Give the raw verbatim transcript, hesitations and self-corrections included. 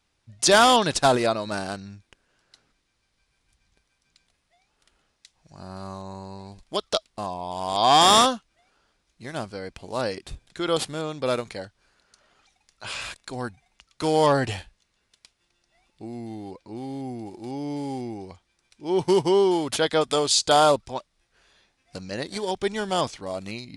Down, Italiano man! Well... What the... Aww! You're not very polite. Kudos, Moon, but I don't care. Ah, Gord. Gord! Ooh, ooh, ooh. Ooh, hoo, hoo. Check out those style points. The minute you open your mouth, Rodney...